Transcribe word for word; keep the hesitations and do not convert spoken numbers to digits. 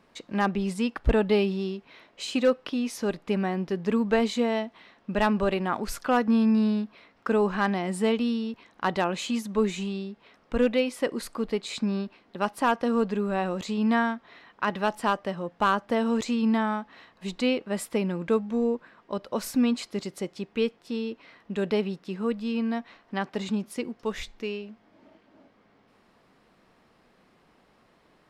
Nabízí k prodeji široký sortiment drůbeže, brambory na uskladnění, krouhané zelí a další zboží. Prodej se uskuteční dvacátého druhého října a dvacátého pátého října, vždy ve stejnou dobu od osm čtyřicet pět do devět hodin na tržnici u pošty.